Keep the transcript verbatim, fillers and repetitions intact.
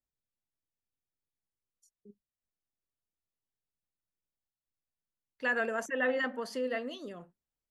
Claro, le va a hacer la vida imposible al niño.